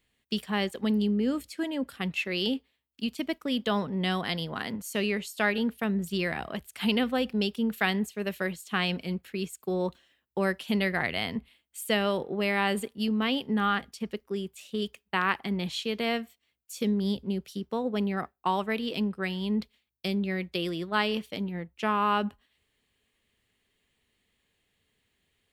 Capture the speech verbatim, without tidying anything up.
because when you move to a new country, you typically don't know anyone. So you're starting from zero. It's kind of like making friends for the first time in preschool or kindergarten. So whereas you might not typically take that initiative to meet new people when you're already ingrained in your daily life and your job,